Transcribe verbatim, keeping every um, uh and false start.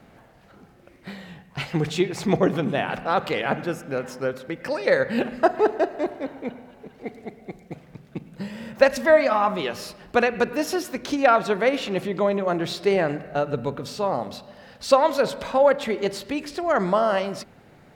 Which is more than that. Okay, I'm just, let's, let's be clear. That's very obvious, but, but this is the key observation if you're going to understand uh, the book of Psalms. Psalms as poetry, it speaks to our minds